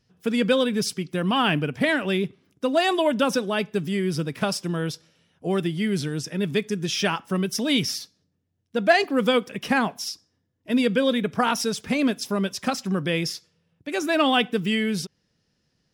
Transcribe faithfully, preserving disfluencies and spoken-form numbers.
for the ability to speak their mind. But apparently, the landlord doesn't like the views of the customers or the users and evicted the shop from its lease. The bank revoked accounts and the ability to process payments from its customer base because they don't like the views